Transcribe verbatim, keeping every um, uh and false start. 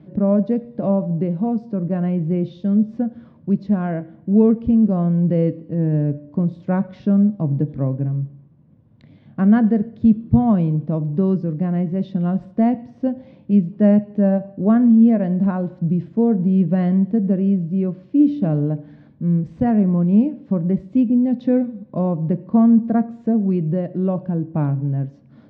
project of the host organizations which are working on the uh, construction of the program. Another key point of those organizational steps is that uh, one year and a half before the event, there is the official um, ceremony for the signature of the contracts with the local partners.